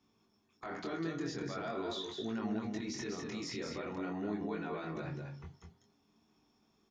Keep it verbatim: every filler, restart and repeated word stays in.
Actualmente separados, una muy triste noticia para una muy buena banda.